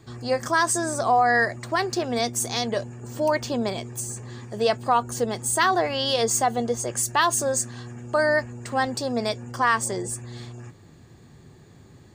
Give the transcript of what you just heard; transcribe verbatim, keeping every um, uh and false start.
Your classes are twenty minutes and forty minutes. The approximate salary is seventy-six pesos per twenty minute classes.